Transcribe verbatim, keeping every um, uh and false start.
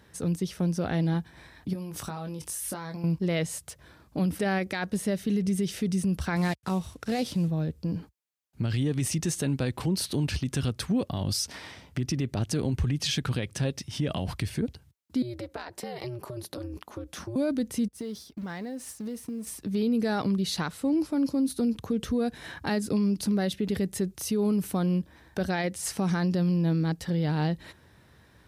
und sich von so einer jungen Frau nichts sagen lässt. Und da gab es sehr viele, die sich für diesen Pranger auch rächen wollten. Maria, wie sieht es denn bei Kunst und Literatur aus? Wird die Debatte um politische Korrektheit hier auch geführt? Die Debatte in Kunst und Kultur bezieht sich meines Wissens weniger um die Schaffung von Kunst und Kultur, als um zum Beispiel die Rezeption von bereits vorhandenem Material.